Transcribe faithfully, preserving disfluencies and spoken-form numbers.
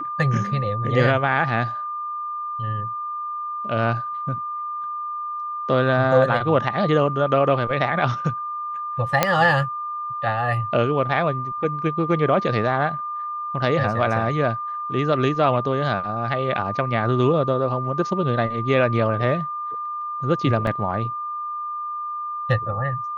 có nhiều khái niệm mà Nhiều nha. drama hả? Ừ. Ờ, tôi là Tôi làm có thì một tháng rồi chứ đâu đâu đâu phải mấy tháng đâu. một tháng thôi à? Trời ơi. Ừ, cái một tháng mà có, có, có, có nhiều đó chuyện xảy ra đó. Không thấy Trời hả, gọi trời là trời. ấy như là lý do lý do mà tôi hả hay ở trong nhà tôi rú là tôi tôi không muốn tiếp xúc với người này người kia là nhiều là thế, rất chi là mệt mỏi. Mệt mỏi à.